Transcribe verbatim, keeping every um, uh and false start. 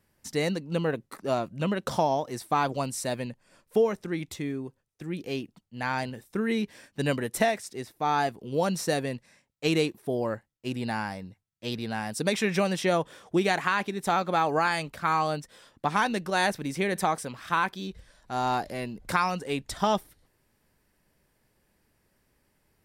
Stand the number to uh, number to call is five one seven, four three two, three eight nine three. The number to text is five one seven, eight eight four, eight nine eight nine. So make sure to join the show. We got hockey to talk about. Ryan Collins behind the glass, but he's here to talk some hockey. Uh, and Collins, a tough